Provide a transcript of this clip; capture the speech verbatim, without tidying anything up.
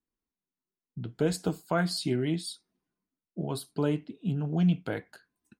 The best-of-five series was played in Winnipeg.